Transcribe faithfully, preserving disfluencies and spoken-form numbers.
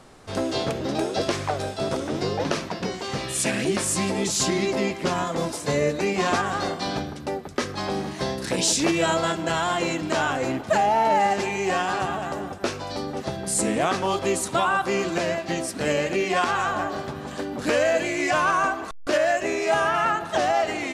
Σύνησίδη κάνουν θέλεια Τρέχει αλλά ναΐρ ναΐρ πέρια Σε αμμώδης χβάβη λέπεις μεριά Μχεριά, μχεριά, μχεριά